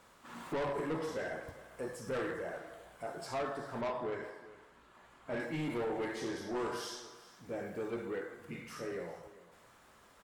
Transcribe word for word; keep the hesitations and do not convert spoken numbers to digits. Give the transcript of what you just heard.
Well, it looks bad. It's very bad. Uh, it's hard to come up with an evil which is worse than deliberate betrayal.